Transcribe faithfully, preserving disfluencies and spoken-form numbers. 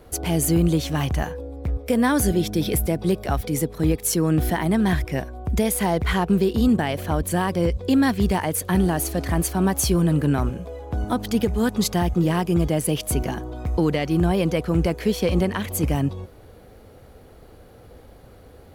persönlich weiter. Genauso wichtig ist der Blick auf diese Projektion für eine Marke. Deshalb haben wir ihn bei VogtSagel immer wieder als Anlass für Transformationen genommen. Ob die geburtenstarken Jahrgänge der sechziger oder die Neuentdeckung der Küche in den achtzigern.